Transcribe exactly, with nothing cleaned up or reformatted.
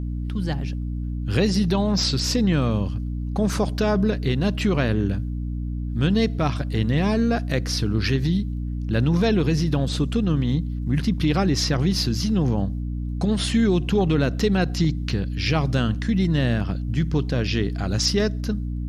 tous âges. Résidence senior, confortable et naturelle. Menée par Eneal, ex-Logévie, la nouvelle résidence autonomie multipliera les services innovants. Conçue autour de la thématique jardin culinaire du potager à l'assiette,